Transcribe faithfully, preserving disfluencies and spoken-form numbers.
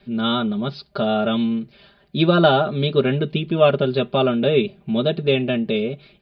నా నమస్కారం. ఇవాళ మీకు రెండు తీపి వార్తలు చెప్పాలండి. మొదటిది ఏంటంటే